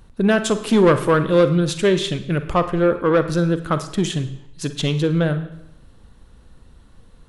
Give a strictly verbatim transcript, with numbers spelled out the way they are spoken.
The natural cure for an ill administration in a popular or representative constitution is a change of men.